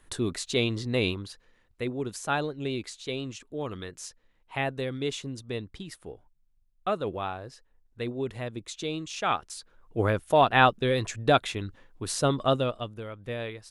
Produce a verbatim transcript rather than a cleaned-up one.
to exchange names, they would have silently exchanged ornaments had their missions been peaceful. Otherwise, they would have exchanged shots or have fought out their introduction with some other of their various